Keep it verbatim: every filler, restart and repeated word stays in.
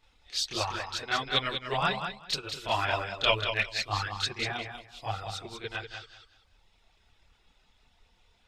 next line. So now I'm going to write to the file dollar next line to the out file. So we're going to